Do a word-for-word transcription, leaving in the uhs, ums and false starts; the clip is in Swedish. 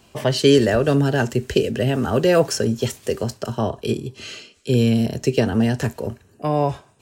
från Chile och de hade alltid pebre hemma. Och det är också jättegott att ha i, i tycker jag, när man gör taco. Ja,